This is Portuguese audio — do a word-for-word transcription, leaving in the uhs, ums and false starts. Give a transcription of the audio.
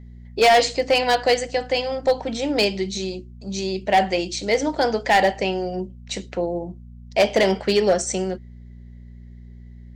E eu acho que tem uma coisa que eu tenho um pouco de medo de, de ir pra date. Mesmo quando o cara tem, tipo, é tranquilo, assim, no